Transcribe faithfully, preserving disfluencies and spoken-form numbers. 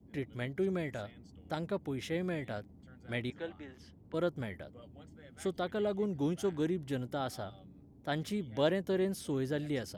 ट्रिटमेंटूय मेळटा, तांकां पयशेय मेळटात, मॅडिकल बिल्स, परत मेळटात. सो ताका लागून गोंयचो गरीब जनता आसा, तांची बरे तरेन सोय जाल्ली आसा.